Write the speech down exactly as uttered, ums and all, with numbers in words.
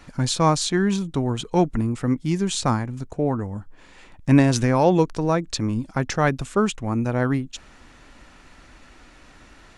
I saw a series of doors opening from either side of the corridor, and as they all looked alike to me, I tried the first one that I reached.